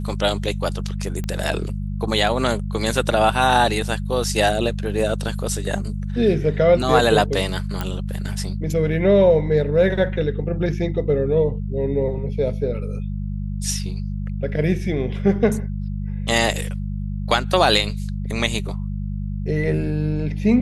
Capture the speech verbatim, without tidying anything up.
comprar un Play cuatro porque literal, como ya uno comienza a trabajar y esas cosas, y a darle prioridad a otras cosas, ya no, Sí, se acaba el no vale tiempo, la pues. pena, no vale la pena, sí. Mi sobrino me ruega que le compre un Play cinco, pero no, no, no, no se hace, la ¿verdad? Sí. Está carísimo. Eh, ¿Cuánto valen en México? El cinco